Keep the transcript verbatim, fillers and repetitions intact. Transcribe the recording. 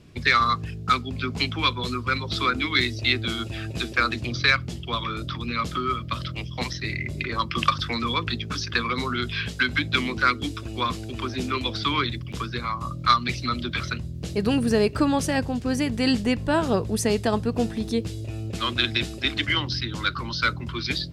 monter un, un groupe de compos, avoir nos vrais morceaux à nous et essayer de, de faire des concerts pour pouvoir euh, tourner un peu partout en France et, et un peu partout en Europe. Et du coup, c'était vraiment le, le but de monter un groupe pour pouvoir proposer nos morceaux et les proposer à, à un maximum de personnes. Et donc, vous avez commencé à composer dès le départ ou ça a été un peu compliqué ? Non, dès le, dès le début, on, on a commencé à composer.